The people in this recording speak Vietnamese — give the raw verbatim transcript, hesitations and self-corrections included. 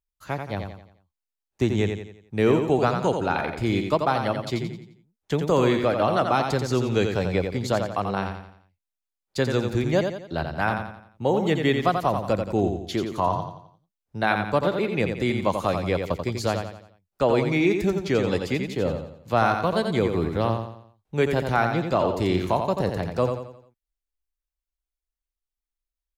khác nhau. Tuy nhiên, nếu cố gắng gộp lại thì có ba nhóm chính. Chúng tôi gọi đó là ba chân dung người khởi nghiệp kinh doanh online. Chân dung thứ nhất là Nam, mẫu nhân viên văn phòng cần cù, chịu khó. Nam có rất ít niềm tin vào khởi nghiệp và kinh doanh. Cậu ấy nghĩ thương trường là chiến trường và có rất nhiều rủi ro. Người thật thà như cậu thì khó có thể thành công.